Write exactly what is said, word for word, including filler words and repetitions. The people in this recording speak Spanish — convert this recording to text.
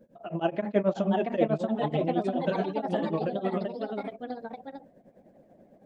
Marcas que no son marcas que no son